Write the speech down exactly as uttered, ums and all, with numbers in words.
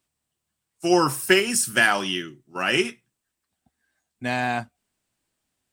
For face value, right? Nah.